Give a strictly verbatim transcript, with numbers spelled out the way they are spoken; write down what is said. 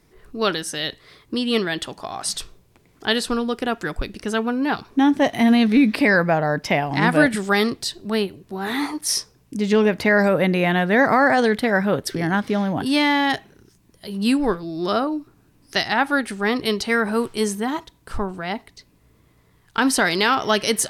what is it? Median rental cost. I just want to look it up real quick because I want to know. Not that any of you care about our town. Average but... rent. Wait, what? Did you look up Terre Haute, Indiana? There are other Terre Hautes. We are not the only one. Yeah. You were low. The average rent in Terre Haute, is that correct? I'm sorry. Now, like, it's